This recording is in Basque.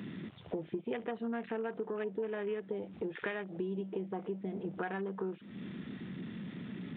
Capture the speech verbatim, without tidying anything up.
Ofizialtasunak salbatuko gaituela diote euskaraz bihirik ez dakitzen iparraldeko euskal